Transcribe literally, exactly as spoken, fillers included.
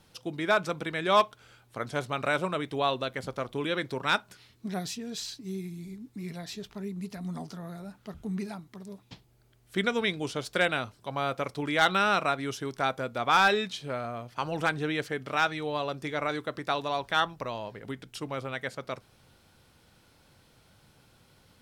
Els convidats, en primer lloc, Francesc Manresa, un habitual d'aquesta tertúlia, ben tornat. Gràcies, i, i gràcies per invitar-me una altra vegada, per convidar-me, perdó. Fina Domingo s'estrena com a tertuliana a Ràdio Ciutat de Valls. Uh, fa molts anys havia fet ràdio a l'antiga Ràdio Capital de l'Alt Camp, però bé, avui et sumes en aquesta tertúlia.